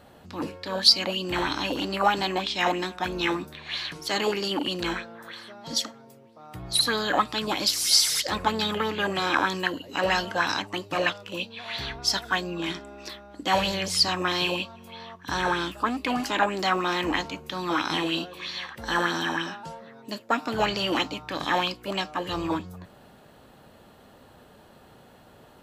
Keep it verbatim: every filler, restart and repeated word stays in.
po ito, si Reyna, ay iniwanan na siya ng kanyang sariling ina. So, ang kanya is, ang kanyang lolo na ang nag-alaga at nagpalaki sa kanya. Dahil sa may uh, konting karamdaman at ito nga ay uh, nagpapagaling at ito ay pinapagamot.